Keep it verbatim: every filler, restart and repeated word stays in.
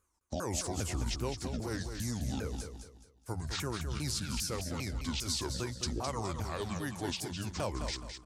Aerosponsors built the way you live. From ensuring easy assembly and disassembly to honoring highly requested new colors.